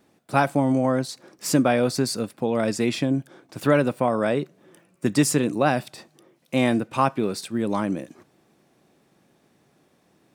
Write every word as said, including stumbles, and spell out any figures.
platform wars, the symbiosis of polarization, the threat of the far right, the dissident left, and the populist realignment.